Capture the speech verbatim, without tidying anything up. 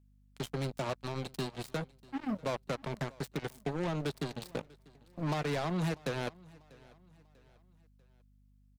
som inte hade någon betydelse. Mm. Bara för att de kanske skulle få en betydelse. Marianne hette den här